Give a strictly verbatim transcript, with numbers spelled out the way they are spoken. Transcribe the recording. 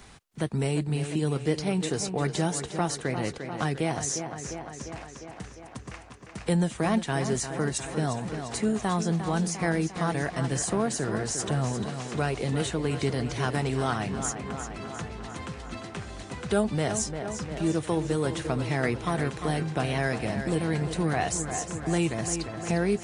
That made me feel a bit anxious or just frustrated, I guess. In the franchise's first film, two thousand one's Harry Potter and the Sorcerer's Stone, Wright initially didn't have any lines. Don't miss Beautiful Village from Harry Potter plagued by arrogant littering tourists. Latest, Harry